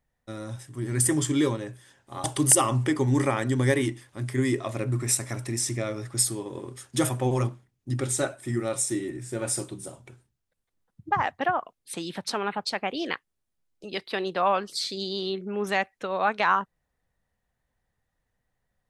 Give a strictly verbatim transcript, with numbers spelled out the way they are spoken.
eh, se vogliamo- restiamo sul leone, ha otto zampe come un ragno, magari anche lui avrebbe questa caratteristica, questo già fa paura di per sé, figurarsi se avesse otto zampe. Beh, però se gli facciamo una faccia carina, gli occhioni dolci, il musetto a gatto.